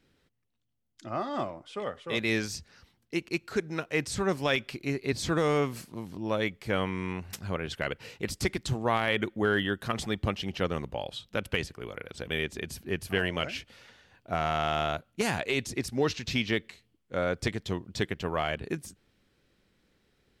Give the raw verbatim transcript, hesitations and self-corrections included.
Oh, sure, sure. It is. It it could not. It's sort of like it, it's sort of like um, how would I describe it? It's Ticket to Ride, where you're constantly punching each other in the balls. That's basically what it is. I mean, it's it's it's very okay. much. Uh, yeah, it's it's more strategic. Uh, ticket to Ticket to Ride. It's